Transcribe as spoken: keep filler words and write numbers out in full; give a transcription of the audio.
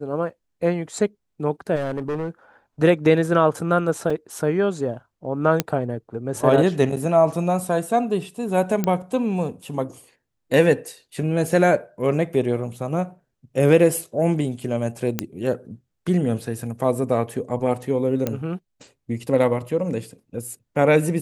ama en yüksek nokta yani bunu direkt denizin altından da say- sayıyoruz ya. Ondan kaynaklı. Mesela Hayır, şimdi denizin altından saysan da işte zaten baktın mı? Şimdi bak, evet, şimdi mesela örnek veriyorum sana. Everest on bin kilometre di- ya, bilmiyorum sayısını, fazla dağıtıyor abartıyor hı olabilirim. hı, Büyük ihtimal abartıyorum da işte. Ya, Farazi bir